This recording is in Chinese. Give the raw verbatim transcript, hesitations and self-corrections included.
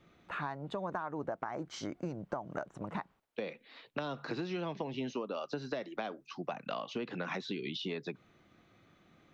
谈中国大陆的白纸运动了，怎么看？对，那可是就像凤馨说的，这是在礼拜五出版的，所以可能还是有一些这个